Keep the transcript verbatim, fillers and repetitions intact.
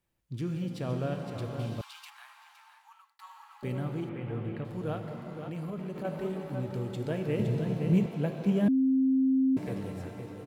ᱡᱩᱦᱤ ᱪᱟᱣᱞᱟᱨ ᱡᱚᱠᱷᱚᱱ ᱵᱟᱹᱲᱛᱤ ᱠᱮᱫᱟᱭ ᱵᱮᱱᱟᱣᱤᱡ ᱵᱚᱱᱤ ᱠᱟᱯᱩᱨᱟᱜ ᱱᱮᱦᱚᱨ ᱞᱮᱠᱟᱛᱮ ᱩᱱᱤ ᱫᱚ ᱡᱩᱫᱟᱹᱭ ᱨᱮ ᱢᱤᱫ ᱞᱟᱹᱠᱛᱤᱭᱟᱱ